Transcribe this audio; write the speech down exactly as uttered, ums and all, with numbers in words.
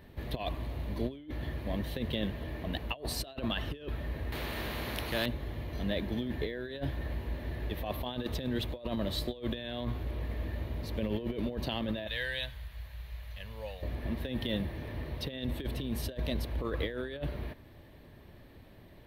talk glute, well, I'm thinking on the outside of my hip, okay, on that glute area. If I find a tender spot, I'm gonna slow down, spend a little bit more time in that area, and roll. I'm thinking ten, fifteen seconds per area.